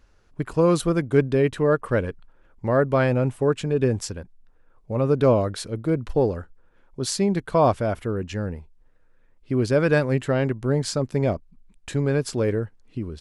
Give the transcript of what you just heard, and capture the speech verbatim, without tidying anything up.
We close with a good day to our credit, marred by an unfortunate incident. One of the dogs, a good puller, was seen to cough after a journey. He was evidently trying to bring something up. Two minutes later, he was